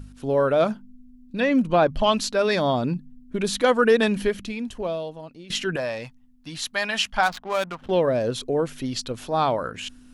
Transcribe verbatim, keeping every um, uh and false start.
Florida, named by Ponce de Leon, who discovered it in fifteen twelve on Easter Day, the Spanish Pascua de Flores, or Feast of Flowers.